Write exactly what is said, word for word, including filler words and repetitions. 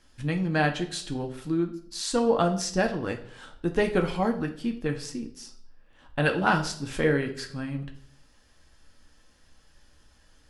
The magic stool flew so unsteadily that they could hardly keep their seats, and at last the fairy exclaimed,